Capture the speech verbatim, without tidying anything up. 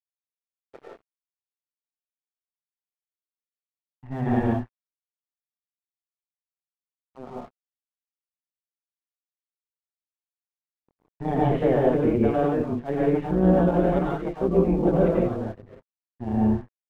হ্যাঁ। হ্যাঁ, সেটাই আরকি। হ্যাঁ।